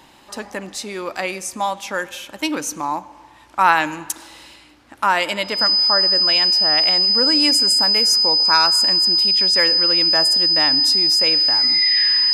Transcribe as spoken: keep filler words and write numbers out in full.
Took them to a small church, I think it was small, um, uh, in a different part of Atlanta, and really used the Sunday school class and some teachers there that really invested in them to save them.